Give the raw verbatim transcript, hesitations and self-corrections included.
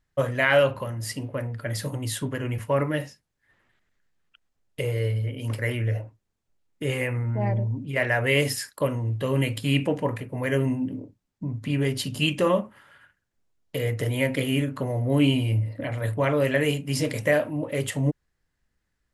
Los lados con, cincuenta con esos uni- super uniformes, eh, increíble. Claro. Em, y a la vez con todo un equipo, porque como era un, un pibe chiquito, eh, tenía que ir como muy al resguardo del área. Y dice que está mu- hecho